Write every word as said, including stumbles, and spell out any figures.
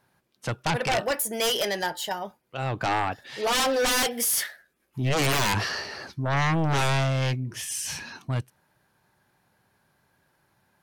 It's a bucket. What about, what's Nate in a nutshell? Oh, God. Long legs. Yeah. Long legs. Let's